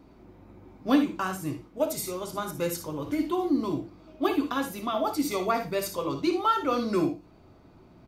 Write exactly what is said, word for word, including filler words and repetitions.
When you ask them, what is your husband's best color? They don't know. When you ask the man, what is your wife's best color? The man don't know.